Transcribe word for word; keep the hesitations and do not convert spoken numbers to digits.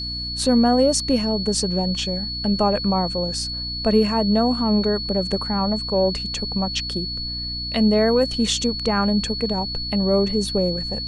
Sir Melias beheld this adventure, and thought it marvellous, but he had no hunger, but of the crown of gold he took much keep. And therewith he stooped down and took it up, and rode his way with it.